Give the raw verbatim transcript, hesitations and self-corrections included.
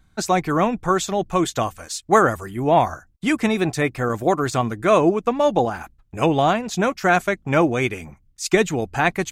It's like your own personal post office, wherever you are. You can even take care of orders on the go with the mobile app. No lines, no traffic, no waiting. Schedule package